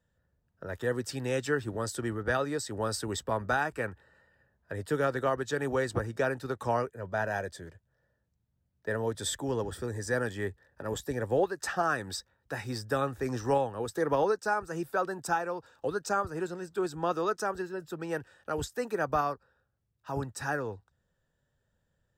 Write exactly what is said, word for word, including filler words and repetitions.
And like every teenager, he wants to be rebellious. He wants to respond back. And, and he took out the garbage anyways, but he got into the car in a bad attitude. Then I went to school. I was feeling his energy. And I was thinking of all the times that he's done things wrong. I was thinking about all the times that he felt entitled. All the times that he doesn't listen to his mother. All the times he doesn't listen to me. And, and I was thinking about how entitled